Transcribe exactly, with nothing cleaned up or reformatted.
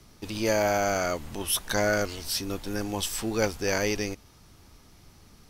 Sería buscar si no tenemos fugas de aire